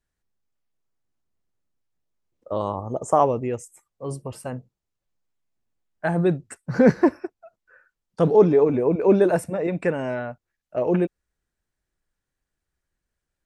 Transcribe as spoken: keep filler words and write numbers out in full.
اه لا، صعبة دي يا اسطى، اصبر ثانية. اهبد. طب قول لي قول لي قول لي قول لي الاسماء، يمكن أ- اقول لي.